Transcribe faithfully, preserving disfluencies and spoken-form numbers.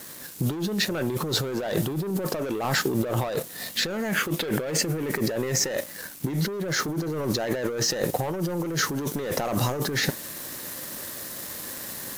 দুইজন সেনা নিখোঁজ হয়ে যায়। দুই দিন পর তাদের লাশ উদ্ধার হয়। সেনার এক সূত্রে ডয়েচে ভেলেকে জানিয়েছে বিদ্রোহীরা সুবিধাজনক জায়গায় রয়েছে। ঘন জঙ্গলের সুযোগ নিয়ে তারা ভারতীয়